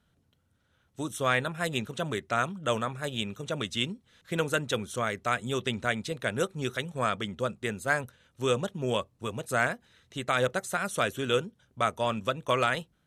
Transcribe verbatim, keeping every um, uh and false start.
Vụ xoài năm hai nghìn không trăm mười tám, đầu năm hai nghìn không trăm mười chín, khi nông dân trồng xoài tại nhiều tỉnh thành trên cả nước như Khánh Hòa, Bình Thuận, Tiền Giang vừa mất mùa vừa mất giá, thì tại hợp tác xã xoài Suối Lớn, bà con vẫn có lãi.